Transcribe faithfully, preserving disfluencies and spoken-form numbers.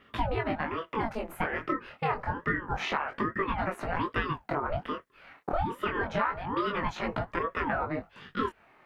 che mi aveva ipnotizzato e accompagno sciolto con le loro sonorità elettroniche. Qui siamo già nel millenovecentottantanove.